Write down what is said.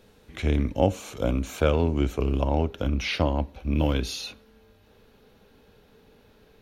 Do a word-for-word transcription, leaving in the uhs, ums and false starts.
came off and fell with a loud and sharp noise.